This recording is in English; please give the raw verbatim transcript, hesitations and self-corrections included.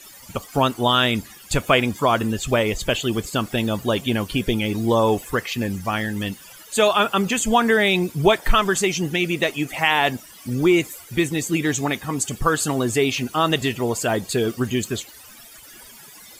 the front line to fighting fraud in this way, especially with something of like, you know, keeping a low friction environment. So I'm just wondering what conversations maybe that you've had with business leaders when it comes to personalization on the digital side to reduce this.